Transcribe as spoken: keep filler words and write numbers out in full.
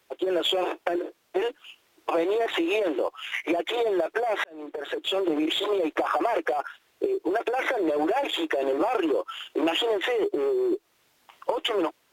aquí en la zona venía siguiendo. Y aquí en la plaza, en intersección de Virginia y Cajamarca, eh, una plaza neurálgica en el barrio. Imagínense, eh, ocho menos